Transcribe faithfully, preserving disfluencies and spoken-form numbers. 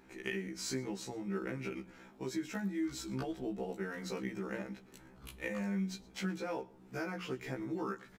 a single-cylinder engine was he was trying to use multiple ball bearings on either end. And turns out that actually can work,